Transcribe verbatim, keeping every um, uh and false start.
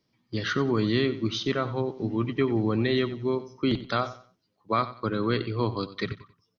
yashoboye gushyiraho uburyo buboneye bwo kwita ku bakorewe ihohoterwa